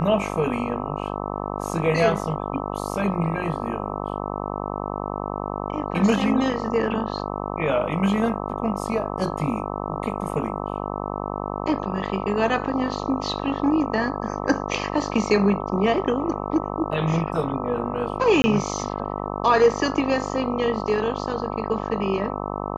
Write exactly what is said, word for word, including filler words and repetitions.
nós faríamos se ganhássemos tipo cem milhões de euros? É para cem Imagina, milhões de euros. yeah, imaginando que te acontecia a ti, o que é que tu farias? É para Henrique, agora apanhaste-me desprevenida. Acho que isso é muito dinheiro. É muito dinheiro mesmo. É Muito isso. dinheiro. Olha, se eu tivesse cem milhões de euros, sabes o que é que eu faria?